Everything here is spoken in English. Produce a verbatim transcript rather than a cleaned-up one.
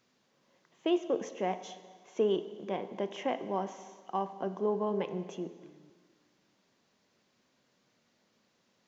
Facebook Stretch said that the threat was of a global magnitude